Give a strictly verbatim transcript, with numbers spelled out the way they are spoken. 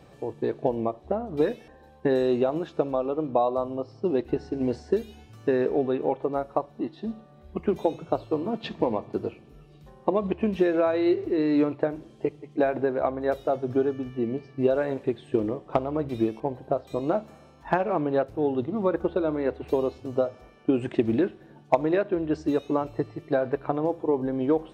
ortaya konmakta ve e, yanlış damarların bağlanması ve kesilmesi e, olayı ortadan kalktığı için bu tür komplikasyonlar çıkmamaktadır. Ama bütün cerrahi e, yöntem tekniklerde ve ameliyatlarda görebildiğimiz yara enfeksiyonu, kanama gibi komplikasyonlar her ameliyatta olduğu gibi varikosel ameliyatı sonrasında gözükebilir. Ameliyat öncesi yapılan tetkiklerde kanama problemi yoksa